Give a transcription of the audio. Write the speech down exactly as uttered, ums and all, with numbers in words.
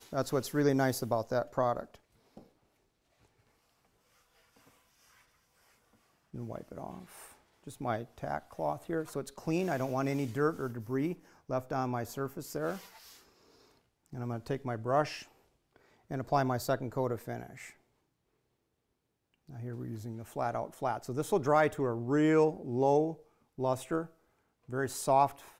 That's what's really nice about that product. And wipe it off. Just my tack cloth here, so it's clean. I don't want any dirt or debris left on my surface there. And I'm going to take my brush and apply my second coat of finish. Now here we're using the flat out flat. So this will dry to a real low luster, very soft